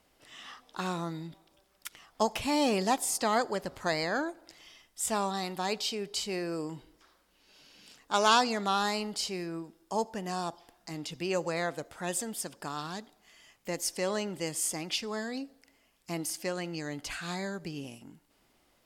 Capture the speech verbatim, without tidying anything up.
Um, okay, let's start with a prayer. So I invite you to allow your mind to open up and to be aware of the presence of God that's filling this sanctuary and it's filling your entire being.